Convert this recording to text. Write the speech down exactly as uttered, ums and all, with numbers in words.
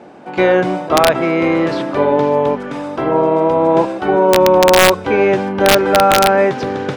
Pahis ko, walk, walk in the light.